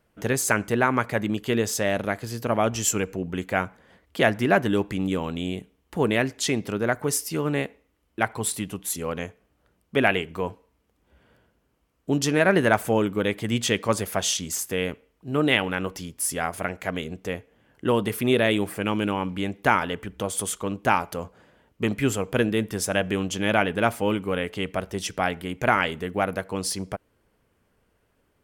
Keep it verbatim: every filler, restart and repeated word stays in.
Interessante l'amaca di Michele Serra, che si trova oggi su Repubblica, che al di là delle opinioni pone al centro della questione la Costituzione. Ve la leggo. Un generale della Folgore che dice cose fasciste non è una notizia, francamente. Lo definirei un fenomeno ambientale piuttosto scontato. Ben più sorprendente sarebbe un generale della Folgore che partecipa al Gay Pride e guarda con simpatia